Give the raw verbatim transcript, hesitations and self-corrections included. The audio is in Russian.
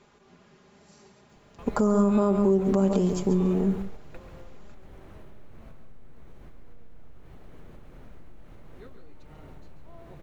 Голова будет болеть у нее.